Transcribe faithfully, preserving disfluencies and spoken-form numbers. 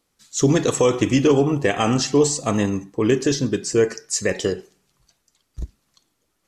Somit erfolgte wiederum der Anschluss an den politischen Bezirk Zwettl.